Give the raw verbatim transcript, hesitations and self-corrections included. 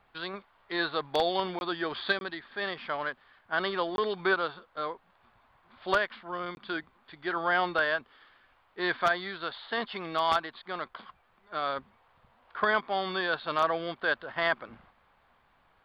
is a bowline with a Yosemite finish on it. I need a little bit of uh, flex room to, to get around that. If I use a cinching knot, it's going to uh, crimp on this, and I don't want that to happen.